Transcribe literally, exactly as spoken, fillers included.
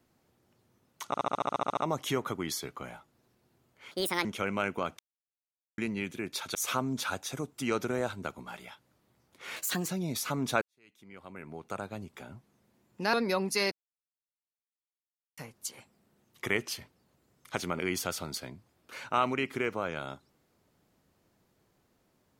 아, 아마 기억하고 있을 거야. 이상한 결말과 걸린 일들을 찾아 삶 자체로 뛰어들어야 한다고 말이야. 상상의 삶 자체의 기묘함을 못 따라가니까. 나는 명제에 했지. 그랬지. 하지만 의사 선생, 아무리 그래봐야